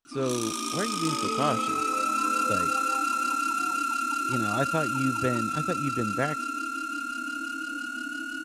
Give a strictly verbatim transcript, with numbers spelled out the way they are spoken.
So, why are you being so cautious? Like, you know, I thought you've been I thought you've been back